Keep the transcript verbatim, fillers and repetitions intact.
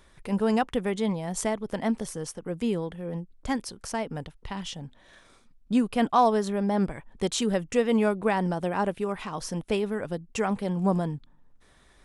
and going up to Virginia, said with an emphasis that revealed her intense excitement of passion, "You can always remember that you have driven your grandmother out of your house in favor of a drunken woman."